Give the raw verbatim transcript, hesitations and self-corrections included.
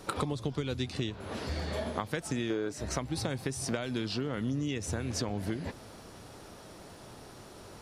Comment est-ce qu'on peut la décrire? En fait, c'est, ça ressemble plus à un festival de jeux, un mini S N si on veut.